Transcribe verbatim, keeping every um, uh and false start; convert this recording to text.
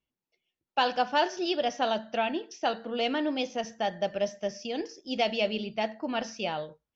Pel que fa als llibres electrònics, el problema només ha estat de prestacions i de viabilitat comercial.